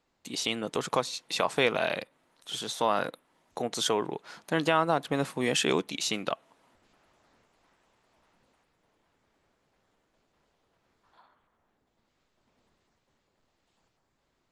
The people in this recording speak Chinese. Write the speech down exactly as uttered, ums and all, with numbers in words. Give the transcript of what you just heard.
底薪的，都是靠小小费来，就是算工资收入。但是加拿大这边的服务员是有底薪的。